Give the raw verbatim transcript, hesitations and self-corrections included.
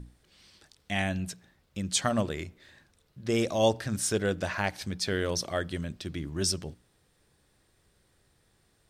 And internally, they all considered the hacked materials argument to be risible.